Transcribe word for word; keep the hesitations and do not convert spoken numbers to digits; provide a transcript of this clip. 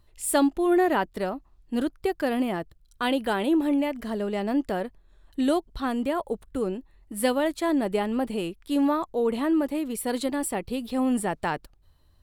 संपूर्ण रात्र नृत्य करण्यात आणि गाणी म्हणण्यात घालवल्यानंतर, लोक फांद्या उपटून जवळच्या नद्यांमध्ये किंवा ओढ्यांमध्ये विसर्जनासाठी घेऊन जातात.